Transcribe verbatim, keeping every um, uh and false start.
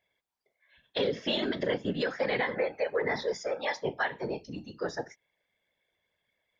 El film recibió generalmente buenas reseñas de parte de críticos occidentales.